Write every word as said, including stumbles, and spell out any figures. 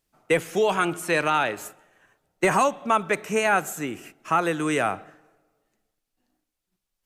Der Vorhang zerreißt. Der Hauptmann bekehrt sich. Halleluja.